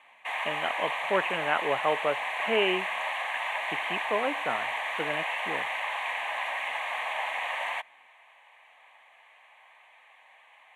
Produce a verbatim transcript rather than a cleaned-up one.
And a portion of that will help us pay to keep the lights on for the next year.